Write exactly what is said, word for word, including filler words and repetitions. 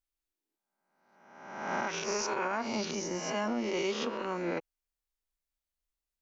Licenciado en Derecho por la Universidad